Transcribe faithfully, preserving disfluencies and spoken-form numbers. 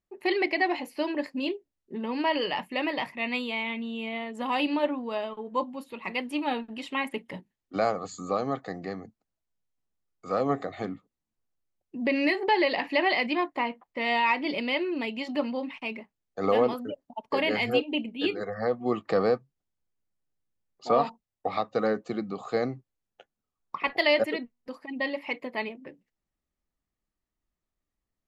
فيلم كده بحسهم رخمين، اللي هما الافلام الاخرانيه يعني، زهايمر و- وبوبوس والحاجات دي ما بتجيش معايا سكه. لا بس زهايمر كان جامد، زهايمر كان حلو. بالنسبه للافلام القديمه بتاعت عادل امام ما يجيش جنبهم حاجه. اللي هو فاهم ال- قصدي؟ هتقارن الإرهاب، قديم بجديد. الإرهاب والكباب، صح؟ اه. وحتى لا يطير الدخان. حتى لا يطير الدخان ده اللي في حته تانية بجد.